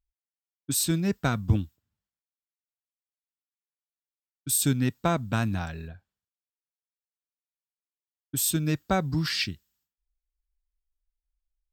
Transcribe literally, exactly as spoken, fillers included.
Ce n'est pas bon. Ce n'est pas banal. Ce n'est pas bouché.